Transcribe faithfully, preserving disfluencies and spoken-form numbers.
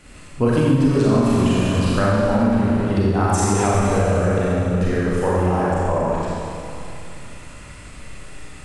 Looking into his own future, his friend pointed him, he did not see how he could ever again appear before the eye of the